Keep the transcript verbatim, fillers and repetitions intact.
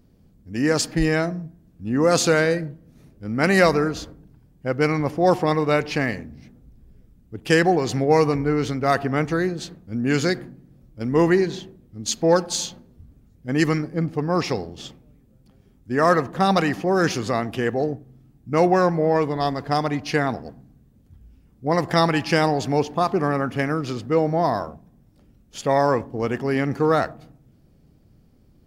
And E S P N, and U S A, and many others have been in the forefront of that change. But cable is more than news and documentaries, and music, and movies, and sports, and even infomercials. The art of comedy flourishes on cable, nowhere more than on the Comedy Channel. One of Comedy Channel's most popular entertainers is Bill Maher, star of Politically Incorrect.